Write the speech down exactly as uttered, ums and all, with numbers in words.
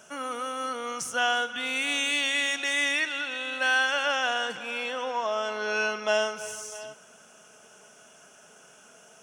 سبيل الله والمسجد